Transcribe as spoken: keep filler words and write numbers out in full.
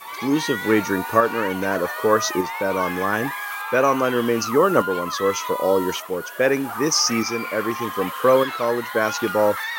exclusive wagering partner, and that, of course, is BetOnline. BetOnline remains your number one source for all your sports betting this season. Everything from pro and college basketball